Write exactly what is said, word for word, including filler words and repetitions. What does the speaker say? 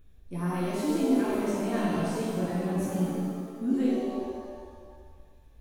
Jeg jeg synes egentlig, det er ret fascinerende at se, hvordan man sådan udvikler